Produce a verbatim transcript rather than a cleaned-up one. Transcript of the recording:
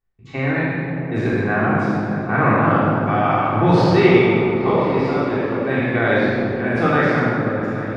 Titanic? Is it not? I don't know. Uh, we'll see. Hopefully someday, but thank you guys, and until next time, everybody, take care.